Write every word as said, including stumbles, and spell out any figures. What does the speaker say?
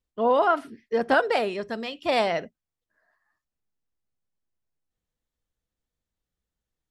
Oh, eu também, eu também quero.